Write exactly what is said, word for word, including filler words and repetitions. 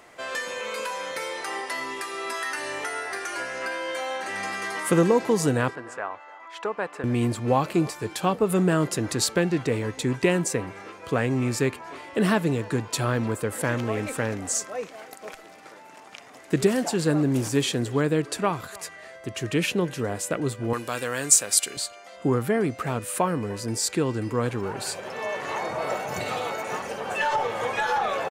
For the locals in Appenzell, Stobbette means walking to the top of a mountain to spend a day or two dancing, playing music, and having a good time with their family and friends. The dancers and the musicians wear their Tracht, the traditional dress that was worn by their ancestors, who were very proud farmers and skilled embroiderers.